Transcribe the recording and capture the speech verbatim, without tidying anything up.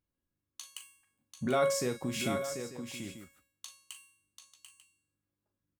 Black Circle Ship.